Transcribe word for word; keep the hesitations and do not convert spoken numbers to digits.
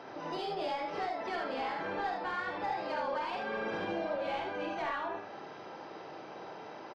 今年正旧年奋发更有为，虎年吉祥。